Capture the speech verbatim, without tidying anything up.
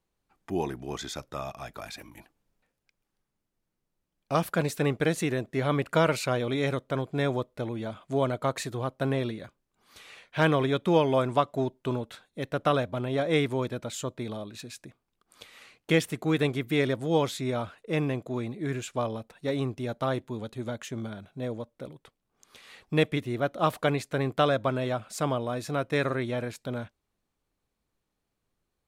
puoli vuosisataa aikaisemmin. Afganistanin presidentti Hamid Karzai oli ehdottanut neuvotteluja vuonna kaksituhattaneljä. Hän oli jo tuolloin vakuuttunut, että talebaneja ei voiteta sotilaallisesti. Kesti kuitenkin vielä vuosia ennen kuin Yhdysvallat ja Intia taipuivat hyväksymään neuvottelut. Ne pitivät Afganistanin talebaneja samanlaisena terrorijärjestönä